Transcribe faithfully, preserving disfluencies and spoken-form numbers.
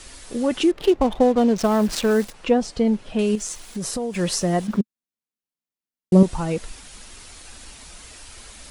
"Would you keep a hold on his arm, sir, just in case?" the soldier said. Blowpipe.